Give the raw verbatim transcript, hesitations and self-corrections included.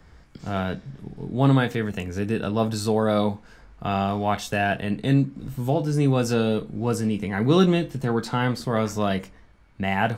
Uh, one of my favorite things. I did. I loved Zorro. Uh, watched that, and and Walt Disney was a was a neat thing. I will admit that there were times where I was like mad